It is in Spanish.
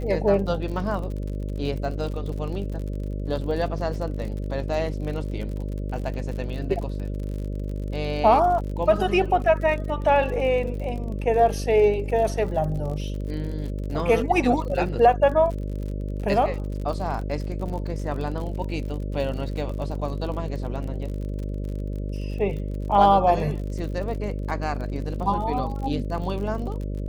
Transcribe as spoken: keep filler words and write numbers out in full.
que están todos bien majados y están todos con su formita, los vuelve a pasar al sartén, pero esta vez menos tiempo, hasta que se terminen de cocer. Eh, ah, ¿Cuánto tiempo tarda en total en, en quedarse, quedarse blandos? Mm, no, Porque no, es muy duro, el plátano... ¿Perdón? Es que, o sea, es que como que se ablandan un poquito, pero no es que... O sea, cuando te lo majes que se ablandan ya. Sí. Ah, cuando vale. Usted, si usted ve que agarra y usted le pasa ah. el pilón y está muy blando,